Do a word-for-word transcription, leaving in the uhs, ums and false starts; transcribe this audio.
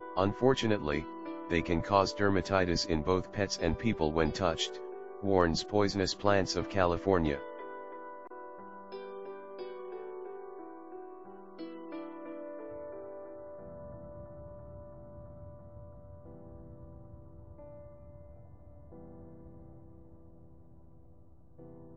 Unfortunately, they can cause dermatitis in both pets and people when touched, warns Poisonous Plants of California.